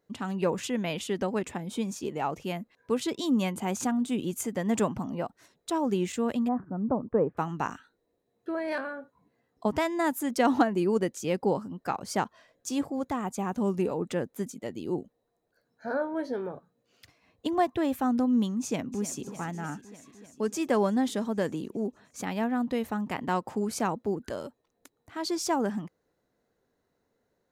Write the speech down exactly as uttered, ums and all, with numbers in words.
常有事没事都会传讯息聊天，不是一年才相聚一次的那种朋友，照理说应该很懂对方吧？对啊。哦，但那次交换礼物的结果很搞笑，几乎大家都留着自己的礼物。啊？为什么？因为对方都明显不喜欢啊。我记得我那时候的礼物想要让对方感到哭笑不得，他是笑得很